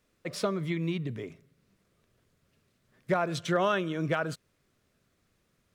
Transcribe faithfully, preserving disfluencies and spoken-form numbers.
like some of you need to be. God is drawing you, and God is